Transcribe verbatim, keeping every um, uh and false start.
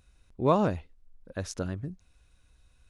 Why? asked Diamond.